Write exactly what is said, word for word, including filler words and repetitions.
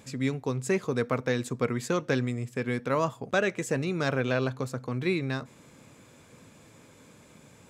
recibió un consejo de parte del supervisor del Ministerio de Trabajo para que se anime a arreglar las cosas con Rina.